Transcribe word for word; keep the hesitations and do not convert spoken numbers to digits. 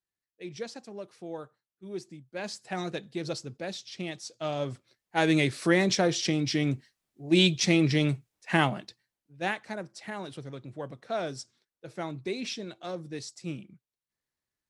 They just have to look for who is the best talent that gives us the best chance of having a franchise-changing, league-changing talent. That kind of talent is what they're looking for, because the foundation of this team